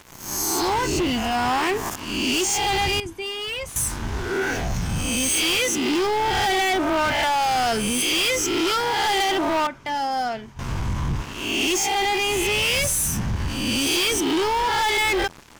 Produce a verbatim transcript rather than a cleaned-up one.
So children, which color is this? This is blue color bottle. This is blue color bottle. Which color is this? This is blue color